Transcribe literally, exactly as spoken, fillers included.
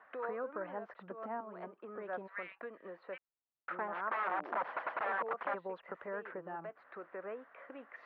Preobrazhensk battalion breaking transport cables prepared for them.